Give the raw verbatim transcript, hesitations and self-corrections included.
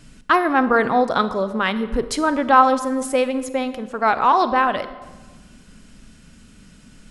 I remember an old uncle of mine who put two hundred dollars in the savings bank and forgot all about it.